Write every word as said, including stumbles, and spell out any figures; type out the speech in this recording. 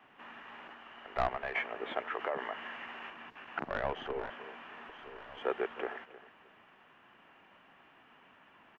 and domination of the central government. I also said that uh,